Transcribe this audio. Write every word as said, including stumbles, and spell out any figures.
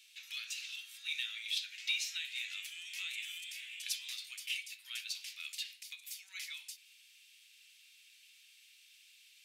But hopefully now you should have a decent idea of who I am, as well as what Kick the Grind is all about. But before I go...